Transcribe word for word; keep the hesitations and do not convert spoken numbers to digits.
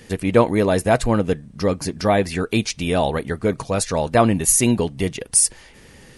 If you don't realize, that's one of the drugs that drives your H D L, right, your good cholesterol, down into single digits.